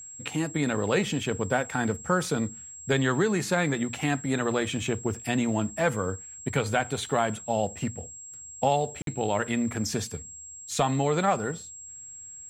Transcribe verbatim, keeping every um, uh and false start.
can't be in a relationship with that kind of person, then you're really saying that you can't be in a relationship with anyone ever, because that describes all people. All people are inconsistent, some more than others.